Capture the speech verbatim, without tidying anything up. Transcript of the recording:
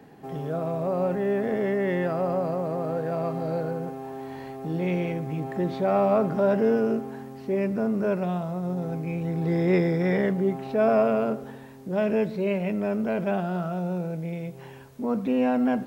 यारे आया है ले भिक्षा घर से नंदरानी, ले भिक्षा घर से नंदरानी, मोतिया न